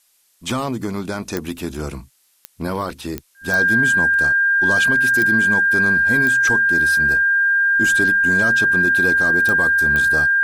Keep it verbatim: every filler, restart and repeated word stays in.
Canı gönülden tebrik ediyorum. Ne var ki geldiğimiz nokta, ulaşmak istediğimiz noktanın henüz çok gerisinde. Üstelik dünya çapındaki rekabete baktığımızda